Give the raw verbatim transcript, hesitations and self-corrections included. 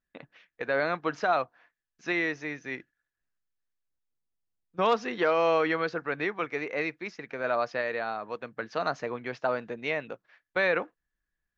que te habían impulsado. Sí, sí, sí. No, sí, yo, yo me sorprendí porque di- es difícil que de la base aérea voten personas, según yo estaba entendiendo. Pero